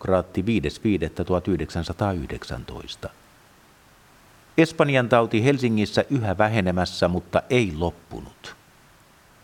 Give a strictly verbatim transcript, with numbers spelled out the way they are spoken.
Kraatti viides viidettä tuhatyhdeksänsataayhdeksäntoista. Espanjan tauti Helsingissä yhä vähenemässä, mutta ei loppunut.